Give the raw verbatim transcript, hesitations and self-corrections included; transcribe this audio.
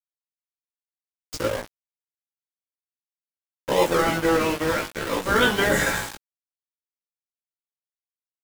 So, over, under, over, under, over, under.